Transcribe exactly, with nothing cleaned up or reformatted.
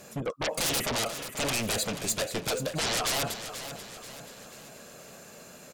not from a, from an investment perspective, but